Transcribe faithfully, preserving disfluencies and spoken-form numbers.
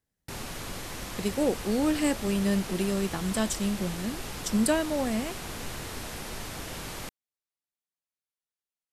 그리고 우울해 보이는 우리의 남자 주인공은 중절모에